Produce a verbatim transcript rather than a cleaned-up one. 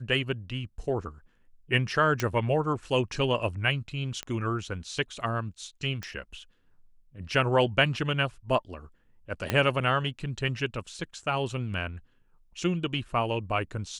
David D. Porter, in charge of a mortar flotilla of nineteen schooners and six armed steamships, and General Benjamin F. Butler, at the head of an army contingent of six thousand men, soon to be followed by considerable